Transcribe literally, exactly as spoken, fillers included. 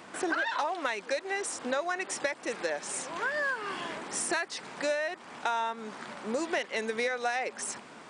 Oh my goodness, no one expected this. Such good um, movement in the rear legs.